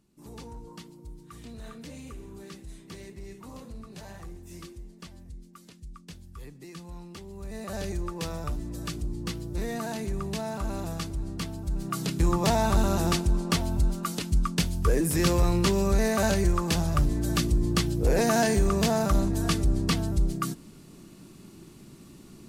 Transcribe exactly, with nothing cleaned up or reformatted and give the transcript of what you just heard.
Niambiwe baby good night. Baby wangu where you are, where you are, you are. Penzi wangu where you are, where you are.